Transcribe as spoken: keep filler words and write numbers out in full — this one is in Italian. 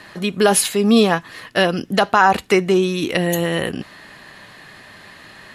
di blasfemia eh, da parte dei... Eh,